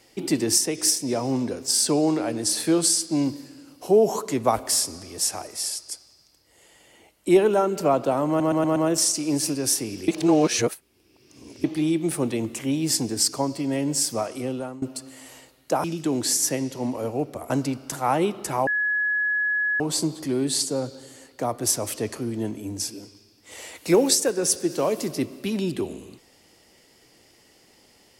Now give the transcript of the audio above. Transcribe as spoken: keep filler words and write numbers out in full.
Mitte des sechsten Jahrhunderts, Sohn eines Fürsten, hochgewachsen, wie es heißt. Irland war damals die Insel der Seligen. Geblieben von den Krisen des Kontinents war Irland das Bildungszentrum Europas. An die dreitausend Klöster gab es auf der grünen Insel. Kloster, das bedeutete Bildung.